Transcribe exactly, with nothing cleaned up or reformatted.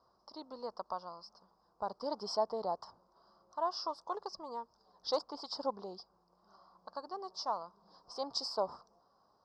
Три билета, пожалуйста. Партер, десятый ряд. Хорошо, сколько с меня? Шесть тысяч рублей. А когда начало? В семь часов.